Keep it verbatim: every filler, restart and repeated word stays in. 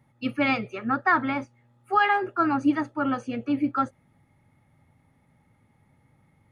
Diferencias notables fueron conocidas por los científicos